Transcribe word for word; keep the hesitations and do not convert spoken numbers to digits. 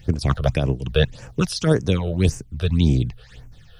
I'm going to talk about that a little bit. Let's start, though, with the need.